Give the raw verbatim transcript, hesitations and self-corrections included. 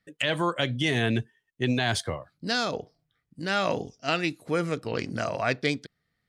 ever again in NASCAR? No, no, unequivocally no. I think